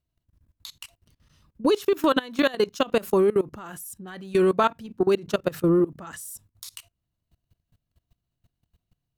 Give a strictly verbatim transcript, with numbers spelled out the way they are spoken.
Which people for Nigeria dey chop eforiro pass? Na the Yoruba people wey dey chop eforiro pass.